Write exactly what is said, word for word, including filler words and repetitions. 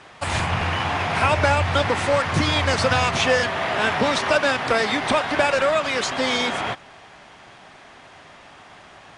How about number fourteen as an option? And Bustamante, you talked about it earlier, Steve.